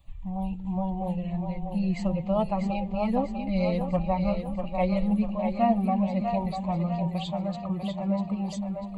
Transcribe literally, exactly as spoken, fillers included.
muy, muy, muy grande. Y sobre todo también miedo eh, por darnos, porque ayer me di cuenta en manos de quién estamos, de personas completamente insanas.